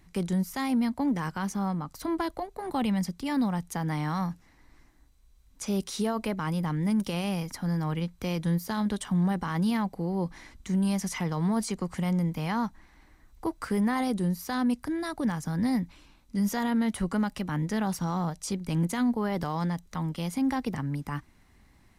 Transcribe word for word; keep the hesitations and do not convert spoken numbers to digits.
눈 쌓이면 꼭 나가서 막 손발 꽁꽁거리면서 뛰어놀았잖아요. 제 기억에 많이 남는 게 저는 어릴 때 눈싸움도 정말 많이 하고 눈 위에서 잘 넘어지고 그랬는데요. 꼭 그날의 눈싸움이 끝나고 나서는 눈사람을 조그맣게 만들어서 집 냉장고에 넣어놨던 게 생각이 납니다.